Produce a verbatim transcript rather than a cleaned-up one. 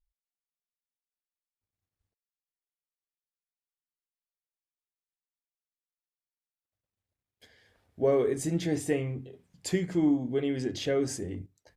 Well, it's interesting. Tuchel, when he was at Chelsea,